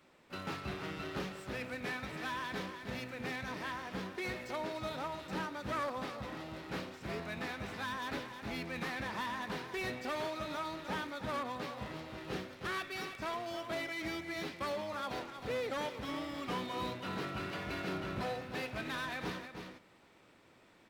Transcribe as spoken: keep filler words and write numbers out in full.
Sleeping and a sliding, sleeping and a hiding, been told a long time ago. Sleeping and a sliding, sleeping and a hiding, been told a long time ago. I've been told, baby, you've been told, I won't be your fool no more. Oh, baby, now